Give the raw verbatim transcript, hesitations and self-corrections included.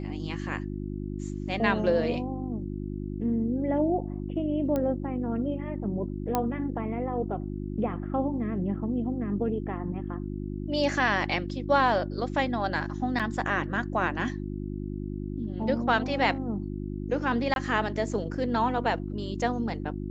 อะไรเงี้ยค่ะ แนะอ๋อนำเลย อืมแล้วทีนี้บนรถไฟนอนนี่ถ้าสมมุติเรานั่งไปแล้วเราแบบอยากเข้าห้องน้ำอย่างเงี้ยเขามีห้องน้ำบริการไหมคะมีค่ะแอมคิดว่ารถไฟนอนอ่ะห้องน้ำสะอาดมากกว่านะอืมอ๋ด้วยความที่แบบอด้วยความที่ราคามันจะสูงขึ้นเนาะแล้วแบบมีเจ้าเหมือนแบบ